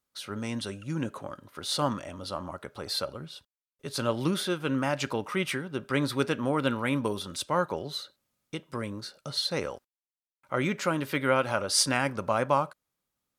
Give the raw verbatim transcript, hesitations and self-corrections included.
remains a unicorn for some Amazon Marketplace sellers. It's an elusive and magical creature that brings with it more than rainbows and sparkles. It brings a sale. Are you trying to figure out how to snag the buy box?